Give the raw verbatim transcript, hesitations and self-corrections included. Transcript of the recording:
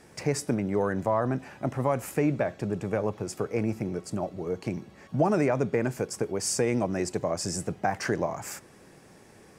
test them in your environment, and provide feedback to the developers for anything that's not working. One of the other benefits that we're seeing on these devices is the battery life.